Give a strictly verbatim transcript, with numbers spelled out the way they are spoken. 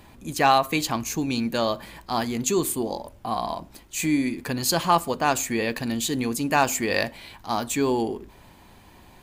一家非常出名的啊、呃、研究所啊、呃，去可能是哈佛大学，可能是牛津大学啊、呃，就